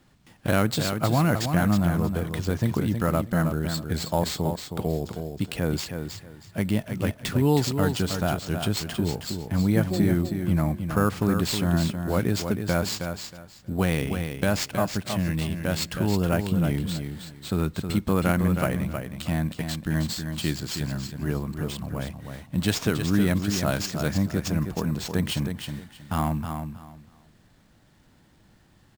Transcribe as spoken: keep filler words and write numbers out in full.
Yeah, I would just, yeah, I, would just I want to expand on that a little bit, because I think what you brought up, Amber, is, is also gold, because, again, like, tools are just that, they're just tools, and we have to, you know, prayerfully discern what is the best way, best opportunity, best tool that I can use, so that the people that I'm inviting can experience Jesus in a real and personal way. And just to re-emphasize, because I think that's an important distinction, um,